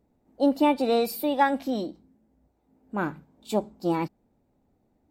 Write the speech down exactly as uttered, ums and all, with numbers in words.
因听一个水港起，嘛足惊。